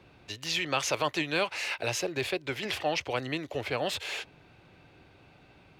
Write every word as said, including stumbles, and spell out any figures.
dix-huit mars à vingt et une heures à la salle des fêtes de Villefranche pour animer une conférence